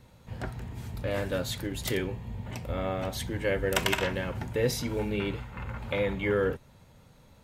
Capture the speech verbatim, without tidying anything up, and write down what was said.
and uh, screws too. Uh, screwdriver I don't need right now. But this you will need, and your